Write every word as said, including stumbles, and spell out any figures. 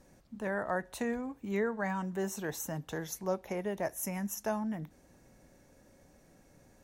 There are two year-round visitor centers located at Sandstone and